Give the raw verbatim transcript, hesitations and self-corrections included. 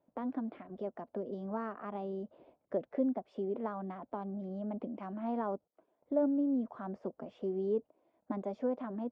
ตั้งคำถามเกี่ยวกับตัวเองว่าอะไรเกิดขึ้นกับชีวิตเราณตอนนี้มันถึงทำให้เราเริ่มไม่มีความสุขกับชีวิตมันจะช่วยทำให้